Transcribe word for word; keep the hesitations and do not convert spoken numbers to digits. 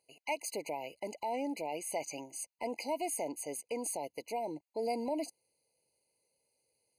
extra dry and iron dry settings, and clever sensors inside the drum will then monitor